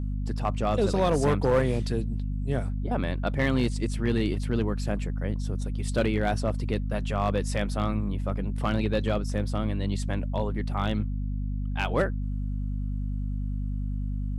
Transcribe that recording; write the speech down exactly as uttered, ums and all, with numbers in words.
to top jobs. It was like a lot of work oriented. Yeah. Yeah, man. Apparently, it's it's really it's really work centric, right? So it's like you study your ass off to get that job at Samsung. You fucking finally get that job at Samsung, and then you spend all of your time at work.